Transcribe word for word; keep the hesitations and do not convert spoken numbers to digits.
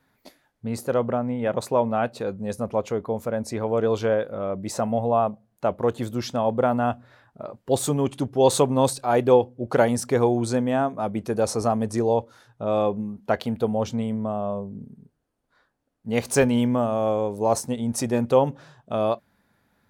Minister obrany Jaroslav Naď dnes na tlačovej konferencii hovoril, že by sa mohla tá protivzdušná obrana posunúť tú pôsobnosť aj do ukrajinského územia, aby teda sa zamedzilo takýmto možným nechceným vlastne incidentom.